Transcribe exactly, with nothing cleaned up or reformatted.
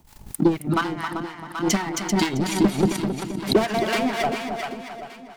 เย็นมากใช่ใช่แล้วแล้ว